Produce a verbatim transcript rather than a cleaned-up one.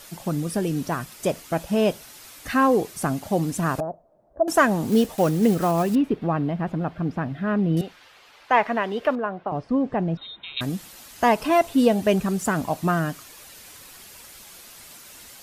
คนมุสลิมจากเจ็ดประเทศเข้าสังคมสหรัฐคำสั่งมีผลหนึ่งร้อยยี่สิบวันนะคะสำหรับคำสั่งห้ามนี้แต่ขณะนี้กำลังต่อสู้กันในศาลแต่แค่เพียงเป็นคำสั่งออกมา